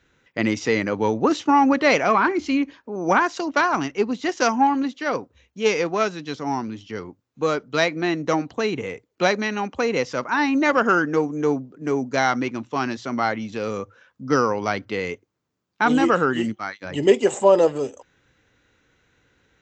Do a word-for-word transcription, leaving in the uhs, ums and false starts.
And they saying, oh, well, what's wrong with that? Oh, I ain't see. Why so violent? It was just a harmless joke. Yeah, it wasn't just a harmless joke. But black men don't play that. Black men don't play that stuff. I ain't never heard no no no guy making fun of somebody's uh girl like that. I've you, never heard you, anybody like you're that. You're making fun of it